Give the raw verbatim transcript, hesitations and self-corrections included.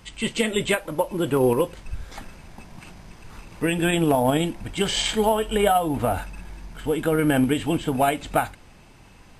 Just gently jack the bottom of the door up, bring her in line, but just slightly over, because what you've got to remember is once the weight's back,